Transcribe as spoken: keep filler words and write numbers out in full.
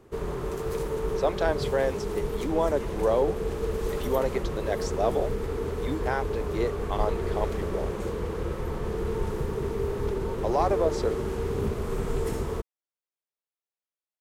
Sometimes, friends, if you want to grow, if you want to get to the next level, you have to get uncomfortable. A lot of us are